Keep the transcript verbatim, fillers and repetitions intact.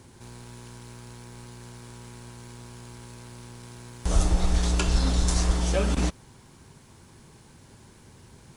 Show you.